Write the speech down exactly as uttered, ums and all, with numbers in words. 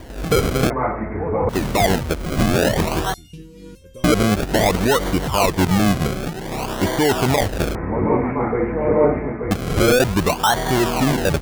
Hard work is hard movement. It's so automatic. With the accuracy and